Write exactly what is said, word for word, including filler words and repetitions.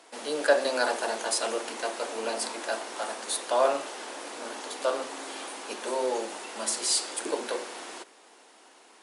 Bandingkan dengan rata-rata salur kita per bulan sekitar empat ratus ton, lima ratus ton, itu masih cukup untuk